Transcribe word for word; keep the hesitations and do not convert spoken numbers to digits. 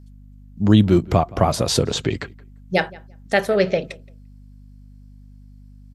reboot po- process, so to speak. Yep. That's what we think.